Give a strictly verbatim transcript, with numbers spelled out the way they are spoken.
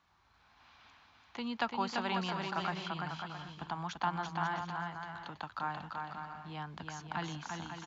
Ты не такой современный, как Афина, потому что она знает, кто такая Яндекс Алиса.